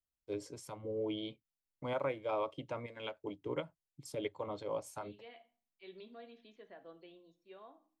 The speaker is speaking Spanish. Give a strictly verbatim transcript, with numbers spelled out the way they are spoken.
Entonces está muy, muy arraigado aquí también en la cultura, se le conoce bastante. Sigue el mismo edificio, o sea, donde inició